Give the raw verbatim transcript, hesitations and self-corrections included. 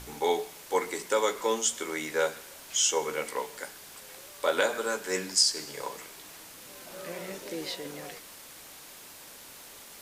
porque estaba construida sobre roca. Palabra del Señor. Gloria a ti, Señor.